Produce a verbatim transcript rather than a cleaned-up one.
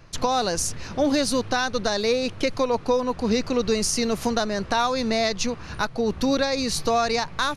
Escolas, um resultado da lei que colocou no currículo do ensino fundamental e médio a cultura e história